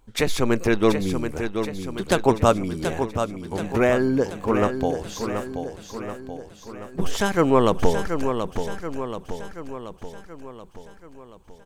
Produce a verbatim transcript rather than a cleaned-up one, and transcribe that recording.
Successo mentre dormivo, mentre dormivo. Tutta colpa mia, tutta colpa mia. Ombrell con la posta, con la posta, con la posta. Bussarono alla porta, bussarono alla porta, bussarono alla porta, bussarono alla porta, bussarono alla porta.